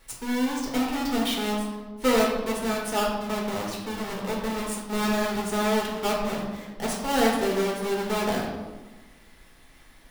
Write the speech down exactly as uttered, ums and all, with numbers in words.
Used incantations, Philip was not sacrificed for the openness of manner and desire to help him, as far as they were for the brother.